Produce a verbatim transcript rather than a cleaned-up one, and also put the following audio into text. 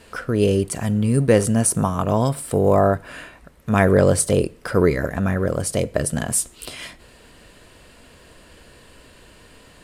create a new business model for my real estate career and my real estate business.